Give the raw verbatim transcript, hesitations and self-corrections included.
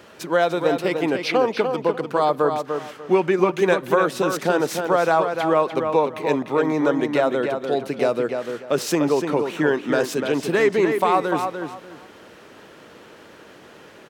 Rather than taking a chunk of the book of Proverbs, we'll be looking at verses kind of spread out throughout the book and bringing them together to pull together a single coherent message. And today being Father's